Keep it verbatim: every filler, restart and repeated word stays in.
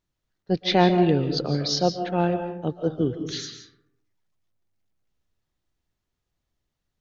The Chandios are a subtribe of the Hooths.